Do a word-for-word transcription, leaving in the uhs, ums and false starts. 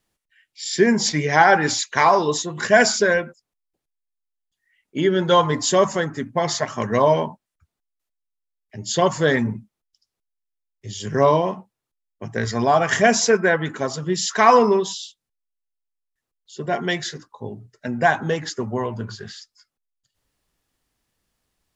since he had his kalos of chesed, even though mitzofen tipasach hara, and Tzofin is raw, but there's a lot of chesed there because of his skalalus. So that makes it cold, and that makes the world exist.